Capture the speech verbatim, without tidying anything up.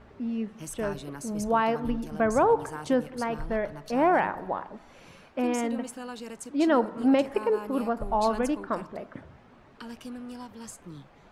is just wildly Baroque, just like their era was. And, you know, Mexican food was already complex.